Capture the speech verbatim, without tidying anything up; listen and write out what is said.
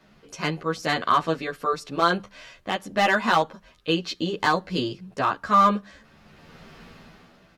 ten percent off of your first month. That's BetterHelp, H E L P dot com.